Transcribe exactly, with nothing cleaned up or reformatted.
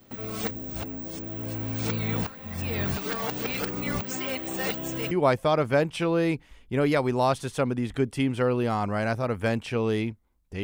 I thought eventually, you know, yeah, we lost to some of these good teams early on, right? I thought eventually